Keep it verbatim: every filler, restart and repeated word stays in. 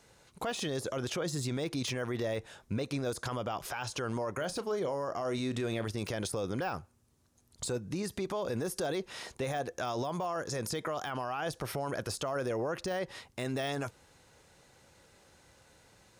Question is, are the choices you make each and every day making those come about faster and more aggressively, or are you doing everything you can to slow them down? So these people in this study, they had uh, lumbar and sacral M R Is performed at the start of their workday, and then